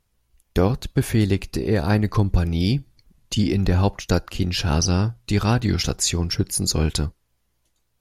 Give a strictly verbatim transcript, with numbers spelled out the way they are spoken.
Dort befehligte er eine Kompanie, die in der Hauptstadt Kinshasa die Radiostation schützen sollte.